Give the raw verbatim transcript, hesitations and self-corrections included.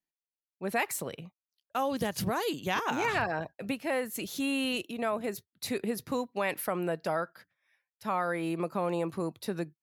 with Exley. Oh, that's right. Yeah. Yeah. Because he, you know, his to, his poop went from the dark, tarry, meconium poop to the